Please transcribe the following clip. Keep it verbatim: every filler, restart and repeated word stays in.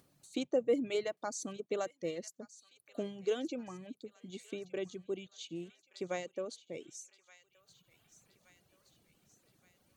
fita vermelha passando pela testa, com um grande manto de fibra de buriti que vai até os pés.